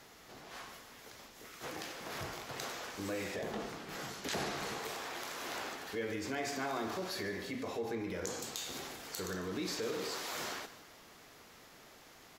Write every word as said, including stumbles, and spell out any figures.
lay it down. We have these nice nylon clips here to keep the whole thing together. So we're going to release those.